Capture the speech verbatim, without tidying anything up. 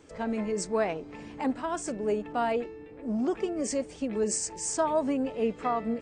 coming his way, and possibly by looking as if he was solving a problem